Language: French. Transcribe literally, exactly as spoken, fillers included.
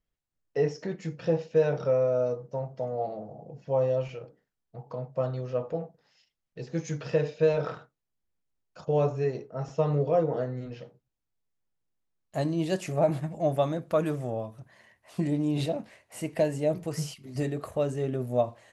Est-ce que tu préfères euh, dans ton voyage en campagne au Japon, est-ce que tu préfères croiser un samouraï ou un ninja? Un ninja, tu vas même, on va même pas le voir. Le ninja, c'est quasi impossible de le croiser et le voir.